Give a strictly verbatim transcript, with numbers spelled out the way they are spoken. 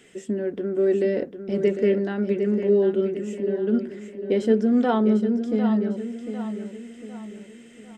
düşünürdüm. Böyle hedeflerimden birinin bu olduğunu düşünürdüm. Yaşadığımda anladım ki hani